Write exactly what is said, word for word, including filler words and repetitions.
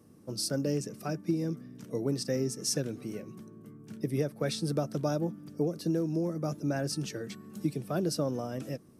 on Sundays at five p.m. or Wednesdays at seven p.m. If you have questions about the Bible or want to know more about the Madison Church, you can find us online at